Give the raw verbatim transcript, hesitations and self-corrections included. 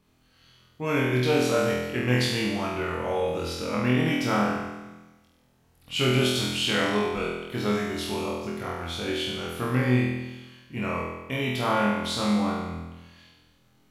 Well, it does. I think it makes me wonder all of this stuff. I mean, anytime. So just to share a little bit, because I think this will help the conversation. That for me, you know, anytime someone